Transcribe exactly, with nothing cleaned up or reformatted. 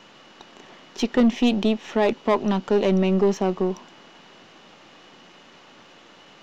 Chicken Feet Deep Fried Pork Knuckle and Mango Sago